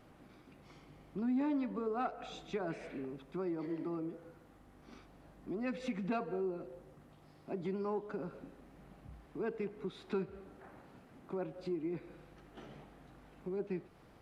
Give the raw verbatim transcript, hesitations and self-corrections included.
Но я не была счастлива в твоем доме. Мне всегда было одиноко в этой пустой квартире, в этой